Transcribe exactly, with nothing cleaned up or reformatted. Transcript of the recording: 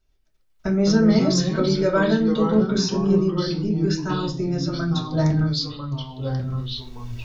A més a més, li llevaren tot el que s'havia divertit gastant els diners a mans plenes.